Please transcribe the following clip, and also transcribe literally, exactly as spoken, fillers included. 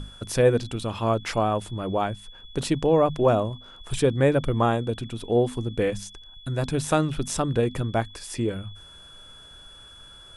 I'd say that it was a hard trial for my wife, but she bore up well, for she had made up her mind that it was all for the best, and that her sons would some day come back to see her.